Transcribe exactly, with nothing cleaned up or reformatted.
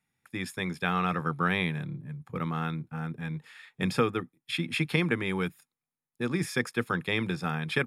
these things down out of her brain and and put them on on and and so the she she came to me with at least six different game designs. She had